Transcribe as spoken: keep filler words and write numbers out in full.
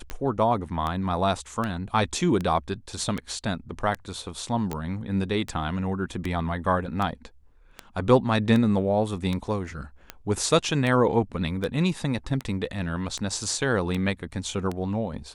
poor dog of mine, my last friend, I too adopted to some extent the practice of slumbering in the daytime in order to be on my guard at night. I built my den in the walls of the enclosure, with such a narrow opening that anything attempting to enter must necessarily make a considerable noise.